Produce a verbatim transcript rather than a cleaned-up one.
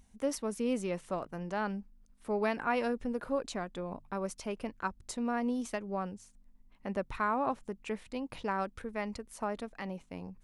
This was easier thought than done, for when I opened the courtyard door, I was taken up to my knees at once, and the power of the drifting cloud prevented sight of anything.